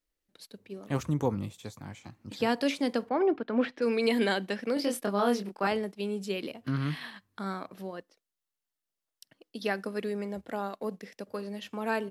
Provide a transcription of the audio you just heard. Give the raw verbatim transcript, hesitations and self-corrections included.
поступила. Я уж не помню, если честно, вообще. Ничего. Я точно это помню, потому что у меня на отдохнуть оставалось буквально две недели. Угу. А, вот. Я говорю именно про отдых такой, знаешь, моральный.